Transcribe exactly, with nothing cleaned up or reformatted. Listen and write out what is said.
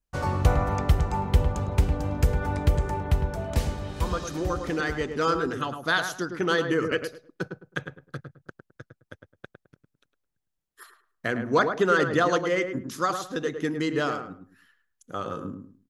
How much more can I get done and how faster can I do it? And what can I delegate and trust that it can be done? Um,